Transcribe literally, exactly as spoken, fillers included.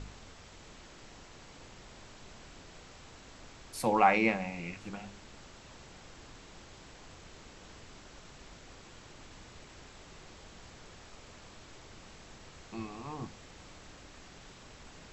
โซลไลท์อะไรใช่ไหมอืม